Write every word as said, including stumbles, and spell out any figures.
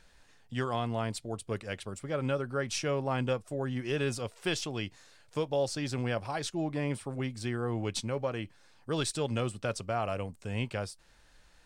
your online sportsbook experts. We got another great show lined up for you. It is officially football season. We have high school games for week zero, which nobody really still knows what that's about, I don't think. I